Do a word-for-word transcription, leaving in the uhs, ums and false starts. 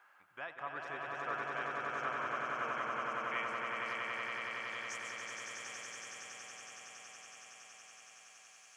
That conversation started back in the summer when the building was amazing.